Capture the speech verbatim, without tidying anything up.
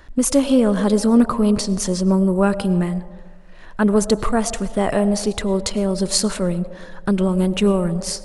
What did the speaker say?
Mister Hale had his own acquaintances among the working men, and was depressed with their earnestly told tales of suffering and long endurance.